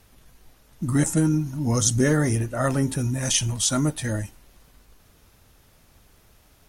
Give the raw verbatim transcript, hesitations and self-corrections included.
Griffin was buried at Arlington National Cemetery.